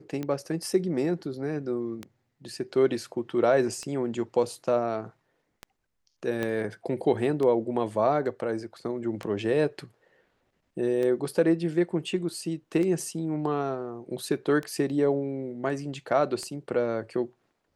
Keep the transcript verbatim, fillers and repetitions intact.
tem bastante segmentos, né, do, de setores culturais, assim, onde eu posso estar é, concorrendo a alguma vaga para a execução de um projeto. É, eu gostaria de ver contigo se tem, assim, uma, um setor que seria um mais indicado, assim, para que eu